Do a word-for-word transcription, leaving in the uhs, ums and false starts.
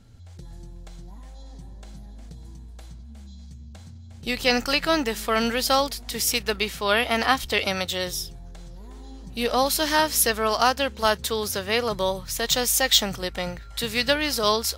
You can click on the front result to see the before and after images. You also have several other plot tools available, such as section clipping. To view the results,